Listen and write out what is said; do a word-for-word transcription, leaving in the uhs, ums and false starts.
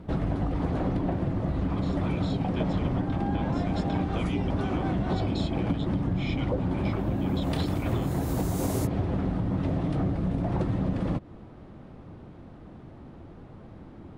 Основные свидетели в тенденции страдали ветераны нанесли серьезный ущерб, причем не распространен.